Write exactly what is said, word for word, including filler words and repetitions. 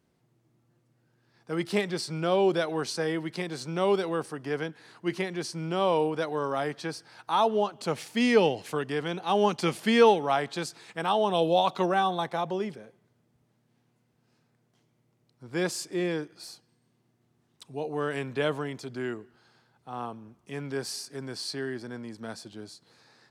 That we can't just know that we're saved. We can't just know that we're forgiven. We can't just know that we're righteous. I want to feel forgiven. I want to feel righteous. And I want to walk around like I believe it. This is what we're endeavoring to do um, in this, in this series and in these messages.